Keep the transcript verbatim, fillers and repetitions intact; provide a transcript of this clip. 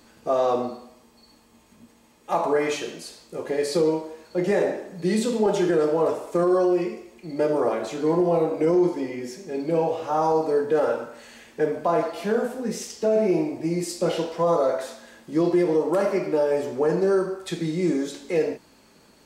um, operations. Okay, so again, these are the ones you're going to want to thoroughly memorize. You're going to want to know these and know how they're done. And by carefully studying these special products, you'll be able to recognize when they're to be used and